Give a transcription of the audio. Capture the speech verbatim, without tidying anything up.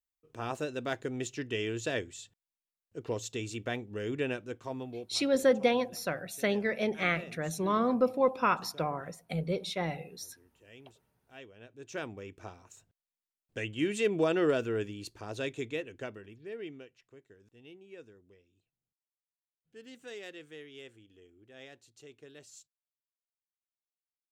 The path at the back of Mister Dale's house, across Daisy Bank Road and up the Commonwealth. She was a dancer, singer, and actress long before pop stars, and it shows. I went up the tramway path. By using one or other of these paths, I could get to Cubberley very much quicker than any other way. But if I had a very heavy load, I had to take a less